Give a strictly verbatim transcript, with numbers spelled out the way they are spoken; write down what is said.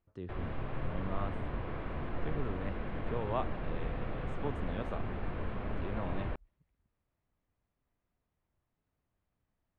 というふうに思います。ということでね、今日は、えー、スポーツの良さっていうのをね